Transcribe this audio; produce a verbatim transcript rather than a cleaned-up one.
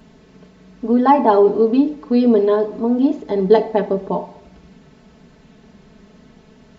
Gulai Daun Ubi Kuih Manggis and Black Pepper Pork